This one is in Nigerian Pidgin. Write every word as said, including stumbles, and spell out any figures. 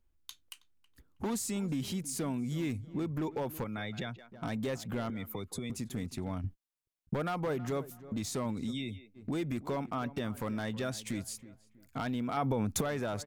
who sing di hit song "Ye" wey blow up for naija and get Grammy for twenty twenty-one. Burna Boy drop di song "Ye" wey become anthem for naija streets, and im album "Twice as